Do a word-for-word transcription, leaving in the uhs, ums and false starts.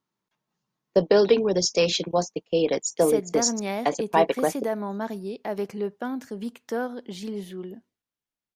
The building where the station was located still Cette exists dernière as a était private précédemment residence. mariée avec le peintre Victor Gilsoul.